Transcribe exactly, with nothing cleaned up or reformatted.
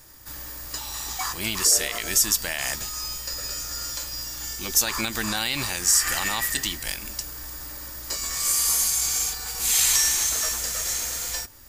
We need to save. This is bad. Looks like number nine has gone off the deep end.